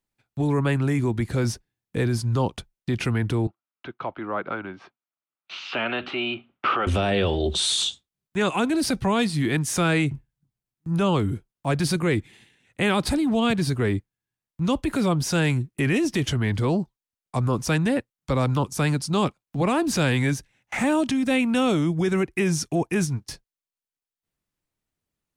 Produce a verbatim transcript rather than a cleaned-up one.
will remain legal because it is not detrimental to copyright owners. Sanity prevails. Now, I'm going to surprise you and say, no, I disagree. And I'll tell you why I disagree. Not because I'm saying it is detrimental. I'm not saying that, but I'm not saying it's not. What I'm saying is, how do they know whether it is or isn't?